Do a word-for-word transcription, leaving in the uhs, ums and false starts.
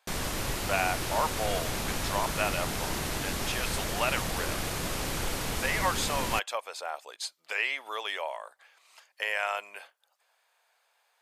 that our bowl can drop that F-bomb and just let it rip. They are some of my toughest athletes. They really are. And